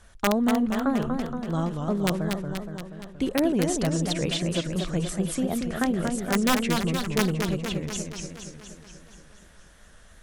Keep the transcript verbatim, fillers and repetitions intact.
All mankind love a lover. The earliest demonstrations of complacency and kindness are nature's most winning pictures.